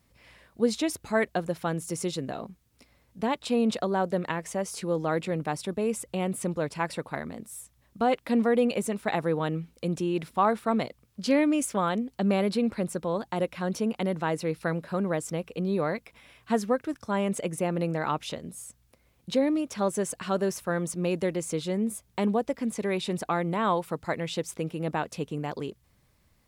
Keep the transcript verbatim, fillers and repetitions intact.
was just part of the fund's decision, though. That change allowed them access to a larger investor base and simpler tax requirements. But converting isn't for everyone. Indeed, far from it. Jeremy Swan, a managing principal at accounting and advisory firm CohnReznick in New York, has worked with clients examining their options. Jeremy tells us how those firms made their decisions and what the considerations are now for partnerships thinking about taking that leap.